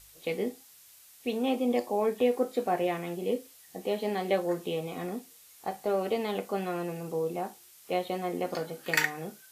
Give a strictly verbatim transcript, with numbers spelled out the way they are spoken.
വെച്ചത്. പിന്നെ ഇതിൻ്റെ ക്വാളിറ്റിയെക്കുറിച്ച് പറയുകയാണെങ്കിൽ അത്യാവശ്യം നല്ല ക്വാളിറ്റി തന്നെയാണ്. അത്ര ഒരു നിലക്കൊന്നും അങ്ങനെയൊന്നും പോവില്ല. അത്യാവശ്യം നല്ല പ്രൊജക്റ്റ് തന്നെയാണ്.